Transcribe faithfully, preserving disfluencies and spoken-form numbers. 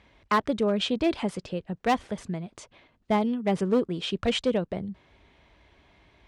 At the door she did hesitate a breathless minute. Then, resolutely, she pushed it open.